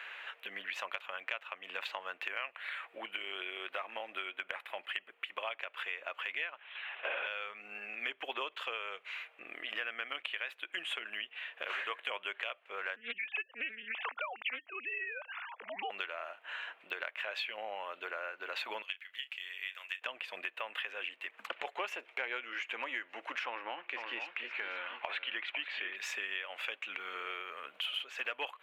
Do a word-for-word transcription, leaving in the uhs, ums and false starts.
de mille huit cent quatre-vingt-quatre à mille neuf cent vingt et un, ou de, d'Armand de, de Bertrand Pibrac après, après-guerre. Euh, mais pour d'autres, euh, il y en a même un qui reste une seule nuit, euh, le docteur Decap, euh, la nuit du sept mai mille huit cent quarante-huit, au moment de la, de la création de la, de la Seconde République, et, et dans des temps qui sont des temps très agités. Pourquoi cette période où justement il y a eu beaucoup de changements ? Qu'est-ce qui explique euh... Alors, ce qu'il explique, c'est, c'est en fait le, c'est d'abord